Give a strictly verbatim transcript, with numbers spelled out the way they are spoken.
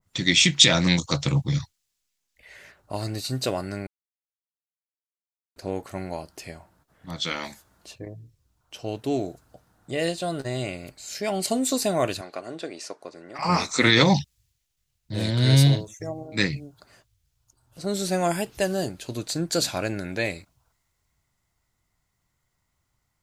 되게 쉽지 않은 것 같더라고요. 아, 근데 진짜 맞는, 더 그런 것 같아요. 맞아요. 지금 저도 예전에 수영 선수 생활을 잠깐 한 적이 있었거든요. 아, 그래요? 네, 음, 그래서 네. 수영 선수 생활 할 때는 저도 진짜 잘했는데,